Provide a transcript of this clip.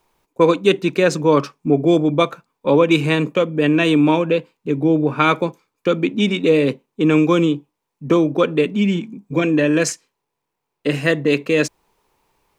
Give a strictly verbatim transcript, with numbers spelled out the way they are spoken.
koko ƴetti kees gooto mo goobu baka o waɗi heen toɓɓe nayi mawɗe ɗe goobu haako toɓɓe ɗiɗi ɗe ina ngoni dow goɗɗe ɗiɗi gonɗe les e hedde kees